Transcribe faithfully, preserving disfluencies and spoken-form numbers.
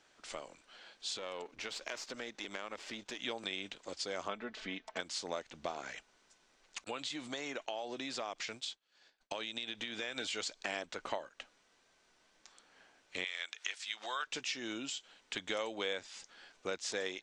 phone. So just estimate the amount of feet that you'll need, let's say one hundred feet, and select buy. Once you've made all of these options, all you need to do then is just add to cart. And if you were to choose to go with, let's say,